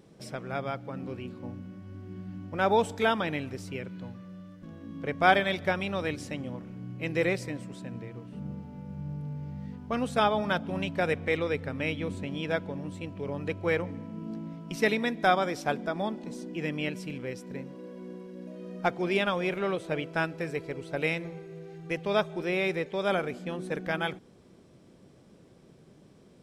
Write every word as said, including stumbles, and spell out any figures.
hablaba cuando dijo: una voz clama en el desierto, preparen el camino del Señor, enderecen sus senderos. Juan usaba una túnica de pelo de camello ceñida con un cinturón de cuero y se alimentaba de saltamontes y de miel silvestre. Acudían a oírlo los habitantes de Jerusalén, de toda Judea y de toda la región cercana al